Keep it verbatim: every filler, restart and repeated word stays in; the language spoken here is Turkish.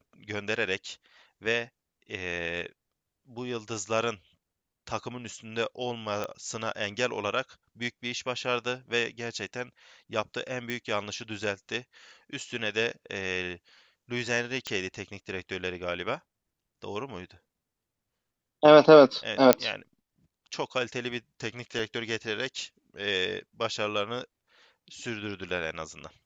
göndererek ve e, bu yıldızların takımın üstünde olmasına engel olarak büyük bir iş başardı ve gerçekten yaptığı en büyük yanlışı düzeltti. Üstüne de e, Luis Enrique'ydi teknik direktörleri galiba. Doğru muydu? Evet, evet, Evet, evet. yani çok kaliteli bir teknik direktör getirerek e, başarılarını sürdürdüler en azından.